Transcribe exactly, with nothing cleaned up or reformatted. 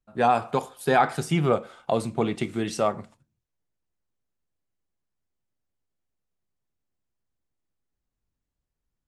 ja, doch sehr aggressive Außenpolitik, würde ich sagen.